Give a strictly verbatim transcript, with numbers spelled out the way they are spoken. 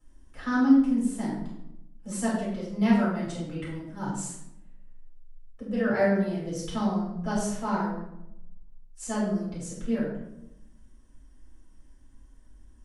Common consent. The subject is never mentioned between us. The bitter irony of his tone, thus far, suddenly disappeared.